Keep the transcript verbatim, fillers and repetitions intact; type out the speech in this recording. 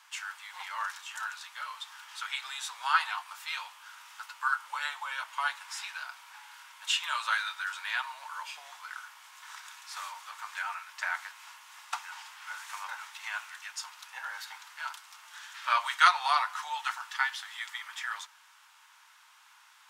of U V R in his urine as he goes. So he leaves a line out in the field that the bird way, way up high can see that. And she knows either there's an animal or a hole there. So they'll come down and attack it. You know, either come up empty-handed or get something. Interesting. Yeah. Uh, we've got a lot of cool different types of U V materials.